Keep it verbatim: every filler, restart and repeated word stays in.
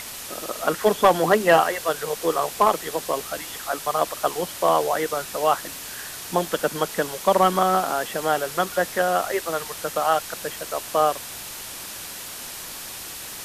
الفرصة مهيئة أيضا لهطول أمطار في فصل الخريف على المناطق الوسطى وأيضا سواحل منطقة مكة المكرمة، شمال المملكة. أيضا المرتفعات قد تشهد أمطار